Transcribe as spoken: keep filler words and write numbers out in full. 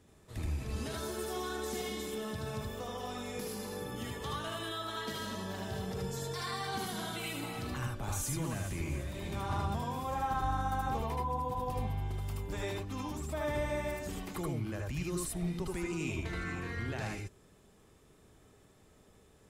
Apasionate. Enamorado de tus besos. Con latidos punto pe, la